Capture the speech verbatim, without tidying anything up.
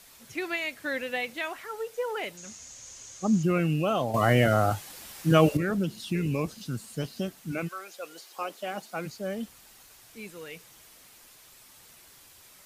two-man crew today. Joe, how we doing? I'm doing well. I, uh, you know, we're the two most consistent members of this podcast, I would say. Easily.